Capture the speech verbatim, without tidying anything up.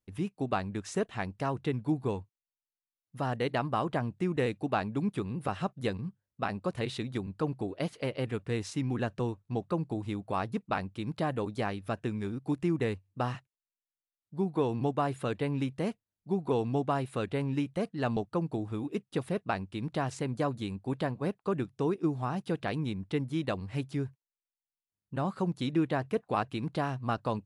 viết của bạn được xếp hạng cao trên Google. Và để đảm bảo rằng tiêu đề của bạn đúng chuẩn và hấp dẫn, bạn có thể sử dụng công cụ search Simulator, một công cụ hiệu quả giúp bạn kiểm tra độ dài và từ ngữ của tiêu đề. ba. Google Mobile Friendly Test. Google Mobile Friendly Test là một công cụ hữu ích cho phép bạn kiểm tra xem giao diện của trang web có được tối ưu hóa cho trải nghiệm trên di động hay chưa. Nó không chỉ đưa ra kết quả kiểm tra mà còn